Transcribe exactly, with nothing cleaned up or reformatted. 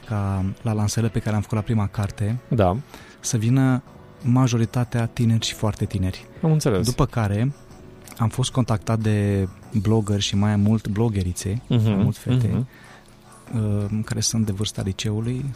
ca la lansările pe care am făcut la prima carte, da, să vină majoritatea tineri și foarte tineri. Am înțeles. După care am fost contactat de blogări și mai mult blogerițe, uh-huh, mai mult fete, uh-huh. care sunt de vârsta liceului